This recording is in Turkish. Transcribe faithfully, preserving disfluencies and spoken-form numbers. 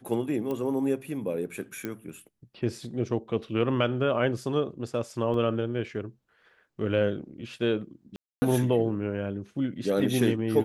konu değil mi? O zaman onu yapayım bari. Yapacak bir şey yok diyorsun. Kesinlikle çok katılıyorum. Ben de aynısını mesela sınav dönemlerinde yaşıyorum. Böyle işte umurumda olmuyor yani. Full Yani istediğim şey yemeği çok